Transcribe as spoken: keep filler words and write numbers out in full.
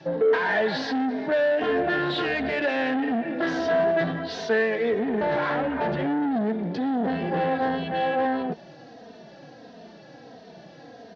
I see friends shaking hands, saying, how do you do?